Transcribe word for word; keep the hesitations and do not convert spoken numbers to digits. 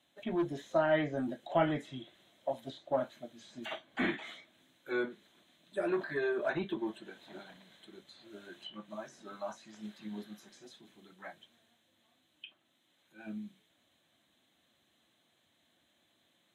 happy with the size and the quality of the squad for this season? um, yeah, look, uh, I need to go to that. Uh, to that. Uh, it's not nice. Uh, last season the team was not successful for the brand. Um,